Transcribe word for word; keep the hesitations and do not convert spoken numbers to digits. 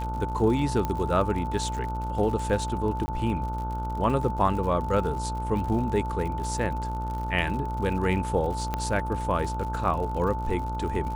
The Koyis of the Godavari district hold a festival to Bhim, one of the Pandava brothers from whom they claim descent, and, when rain falls, sacrifice a cow or a pig to him.